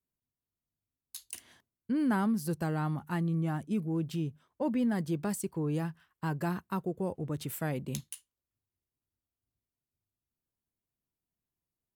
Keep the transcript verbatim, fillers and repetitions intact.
Nna m zụtara m anyịnya igwe ojii, Obinna ji basikụl ya aga akwụkwọ ụbọchị Fraịde.